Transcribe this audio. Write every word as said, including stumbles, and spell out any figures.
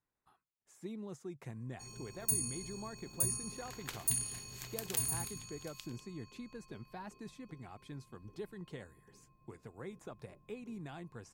Seamlessly connect with every major marketplace and shopping cart. Schedule package pickups and see your cheapest and fastest shipping options from different carriers with rates up to eighty-nine percent